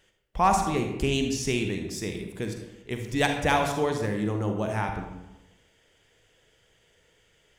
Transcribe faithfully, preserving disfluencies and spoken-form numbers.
possibly a game-saving save. Because if Dow scores there, you don't know what happened.